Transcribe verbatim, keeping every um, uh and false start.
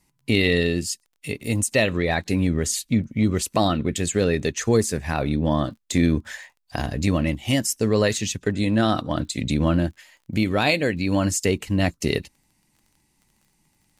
is instead of reacting, you res- you you respond, which is really the choice of how you want to. Uh, do you want to enhance the relationship or do you not want to? Do you want to be right or do you want to stay connected?